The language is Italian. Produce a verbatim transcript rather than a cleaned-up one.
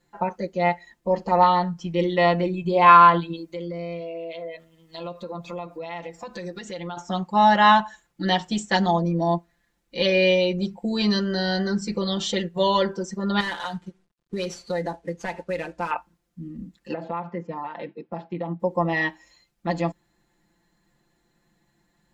la parte che porta avanti del- degli ideali, delle ehm, lotte contro la guerra, il fatto che poi sia rimasto ancora un artista anonimo e di cui non, non si conosce il volto, secondo me anche questo è da apprezzare, che poi in realtà mh, la sua arte sia- è, è partita un po' come, immagino,